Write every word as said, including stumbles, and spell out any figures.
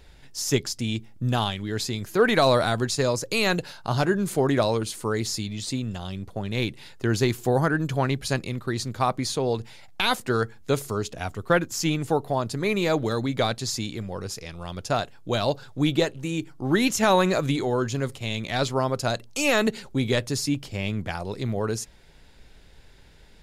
sixty-nine. We are seeing thirty dollars average sales and one hundred forty dollars for a C D C nine point eight. There's a four hundred twenty percent increase in copies sold after the first after credits scene for Quantumania, where we got to see Immortus and Ramatut. Well, we get the retelling of the origin of Kang as Ramatut, and we get to see Kang battle Immortus.